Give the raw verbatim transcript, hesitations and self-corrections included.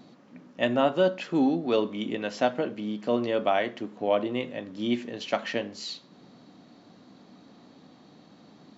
Another two will be in a separate vehicle nearby to coordinate and give instructions.